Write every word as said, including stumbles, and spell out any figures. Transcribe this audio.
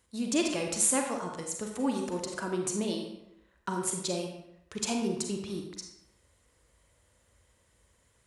You did go to several others before you thought of coming to me, answered Jane, pretending to be piqued.